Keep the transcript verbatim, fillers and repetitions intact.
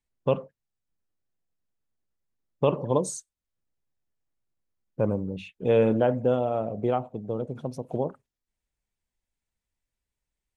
اخترت. اخترت خلاص. تمام ماشي. آه، اللاعب ده بيلعب في الدوريات الخمسة الكبار.